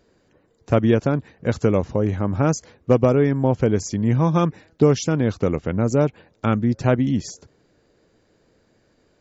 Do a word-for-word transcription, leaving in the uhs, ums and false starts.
طبیعتاً اختلاف‌هایی هم هست و برای ما فلسطینی‌ها هم داشتن اختلاف نظر امری طبیعی است.